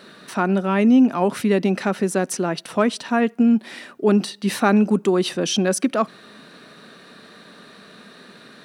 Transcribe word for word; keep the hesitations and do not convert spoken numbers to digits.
Pfannen reinigen, auch wieder den Kaffeesatz leicht feucht halten und die Pfannen gut durchwischen. Es gibt auch